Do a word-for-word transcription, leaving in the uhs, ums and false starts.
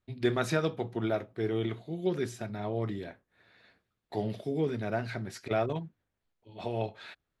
demasiado popular, pero el jugo de zanahoria con jugo de naranja mezclado, oh,